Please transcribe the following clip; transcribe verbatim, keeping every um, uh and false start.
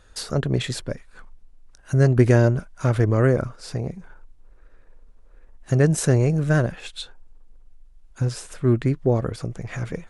Unto me she spake, and then began Ave Maria singing, and in singing vanished, as through deep water something heavy.